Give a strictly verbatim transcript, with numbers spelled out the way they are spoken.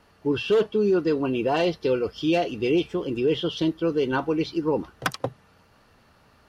Cursó estudios de Humanidades, Teología y Derecho en diversos centros de Nápoles y Roma.